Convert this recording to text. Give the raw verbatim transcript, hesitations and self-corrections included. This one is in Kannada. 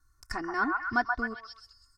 ಖನ್ನಾ ಮತ್ತು